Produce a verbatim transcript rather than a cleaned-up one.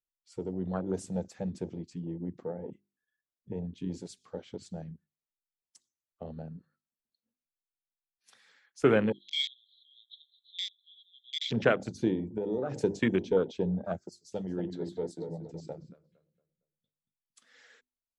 so that we might listen attentively to you, we pray. In Jesus' precious name. Amen. So then, in chapter two, the letter to the church in Ephesus, let me read to us verses one to seven.